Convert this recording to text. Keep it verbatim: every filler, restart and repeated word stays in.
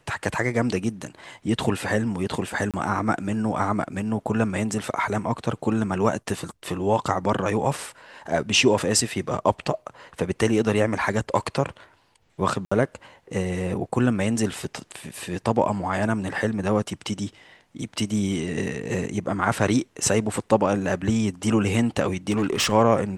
كانت حاجة جامدة جدا. يدخل في حلم ويدخل في حلم أعمق منه أعمق منه، كل ما ينزل في أحلام أكتر كل ما الوقت في, في الواقع بره يقف. آه، مش يقف، آسف، يبقى أبطأ. فبالتالي يقدر يعمل حاجات أكتر، واخد بالك. آه وكل ما ينزل في ط- في في طبقة معينة من الحلم دوت يبتدي يبتدي آه آه، يبقى معاه فريق سايبه في الطبقة اللي قبليه، يديله الهنت او يديله الإشارة ان